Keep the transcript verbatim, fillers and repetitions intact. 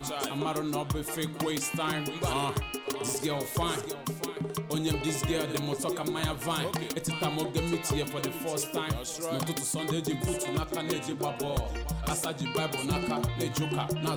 I'm out on be fake waste time. Uh, this girl fine. On him this girl, they must talk my vine. It's a time I'll get me here for the first time. No to Sunday, you put to Naka Neji Babo. Asaji Bible Naka, Le Joka, na